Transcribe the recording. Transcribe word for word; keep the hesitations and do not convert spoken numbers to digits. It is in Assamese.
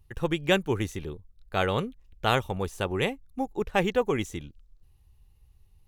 পদাৰ্থবিজ্ঞান পঢ়িছিলোঁ কাৰণ তাৰ সমস্যাবোৰে মোক উৎসাহিত কৰিছিল।